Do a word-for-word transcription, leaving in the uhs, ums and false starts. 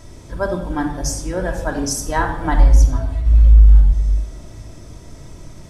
Troba documentació de Felicià Maresme.